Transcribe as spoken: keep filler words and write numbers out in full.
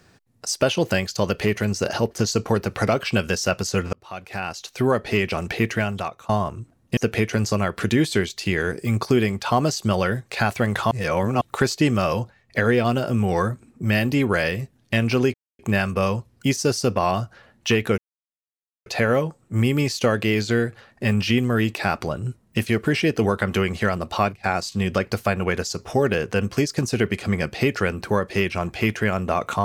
Special thanks to all the patrons that helped to support the production of this episode of the podcast through our page on patreon dot com. The patrons on our producers tier, including Thomas Miller, Catherine Conyo, Christy Moe, Ariana Amour, Mandy Ray, Angelique Nambo, Issa Sabah, Jake Otero, Mimi Stargazer, and Jean-Marie Kaplan. If you appreciate the work I'm doing here on the podcast and you'd like to find a way to support it, then please consider becoming a patron through our page on patreon dot com.